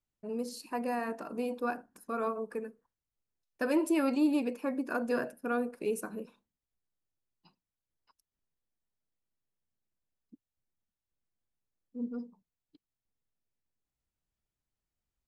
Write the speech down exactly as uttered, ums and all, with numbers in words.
مش حاجة تقضية وقت فراغ وكده. طب انتي قوليلي، بتحبي تقضي وقت فراغك في ايه صحيح؟ مهم.